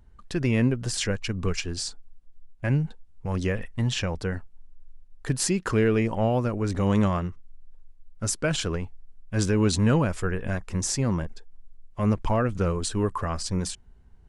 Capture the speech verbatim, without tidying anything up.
to the end of the stretch of bushes, and, while yet in shelter, could see clearly all that was going on, especially as there was no effort at concealment on the part of those who were crossing the street.